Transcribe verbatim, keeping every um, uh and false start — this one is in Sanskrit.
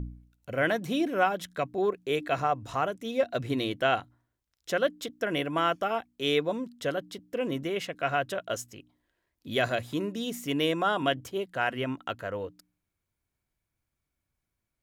रणधीर् राज् कपूर् एकः भारतीय अभिनेता, चलच्चित्रनिर्माता एवं चलच्चित्रनिदेशकः च अस्ति, यः हिन्दीसिनेमा मध्ये कार्यम् अकरोत्।